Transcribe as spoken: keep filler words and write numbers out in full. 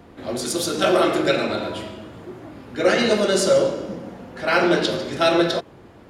አሁን ጽፍ ስታዩ በጣም ትገረማላችሁ። ግራኝ ለሆነ ሰው ክራር መጫወት ጊታር መጫወት